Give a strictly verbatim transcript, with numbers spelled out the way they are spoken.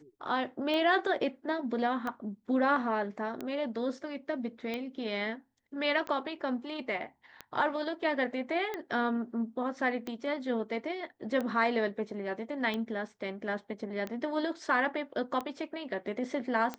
और मेरा तो इतना बुला हा बुरा हाल था, मेरे दोस्त लोग इतना बिट्रेल किए हैं, मेरा कॉपी कंप्लीट है और वो लोग क्या करते थे अम, बहुत सारे टीचर जो होते थे जब हाई लेवल पे चले जाते थे नाइन्थ क्लास टेंथ क्लास पे चले जाते थे तो वो लोग सारा पेपर कॉपी चेक नहीं करते थे, सिर्फ लास्ट